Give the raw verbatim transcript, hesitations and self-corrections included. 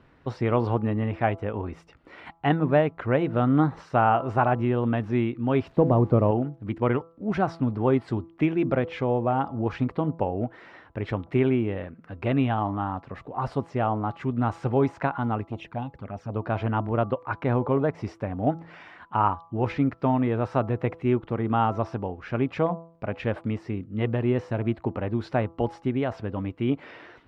To si rozhodne nenechajte ujsť. em vé Craven sa zaradil medzi mojich top autorov, vytvoril úžasnú dvojicu Tilly Bradshawová Washington Poe, pričom Tilly je geniálna, trošku asociálna, čudná svojská analytička, ktorá sa dokáže nabúrať do akéhokoľvek systému. A Washington je zasa detektív, ktorý má za sebou všeličo, pred šéfmi si neberie servítku pred ústa, je poctivý a svedomitý.